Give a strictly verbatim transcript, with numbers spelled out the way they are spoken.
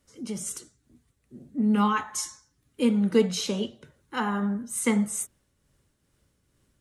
just not in good shape um, since